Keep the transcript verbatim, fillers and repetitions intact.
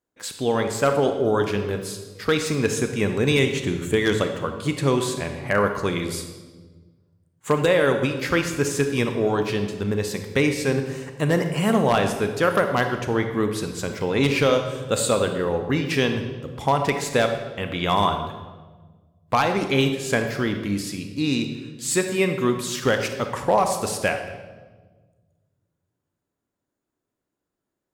exploring several origin myths, tracing the Scythian lineage to figures like Targetos and Heracles. From there, we trace the Scythian origin to the Minisink Basin, and then analyze the different migratory groups in Central Asia, the southern Ural region, the Pontic steppe, and beyond. By the eighth century B C E, Scythian groups stretched across the steppe.